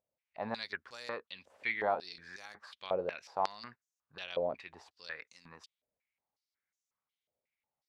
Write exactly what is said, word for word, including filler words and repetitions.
and then I could play it and figure out the exact spot of that song that I want to display in this.